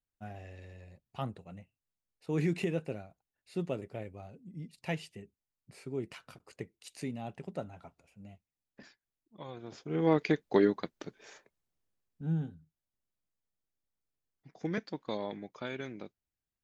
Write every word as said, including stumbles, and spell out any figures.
えーパンとかね。そういう系だったら、スーパーで買えば、い大してすごい高くてきついなってことはなかったですね。ああ、じゃあそれは結構良かったです。うん。米とかも買えるんだっ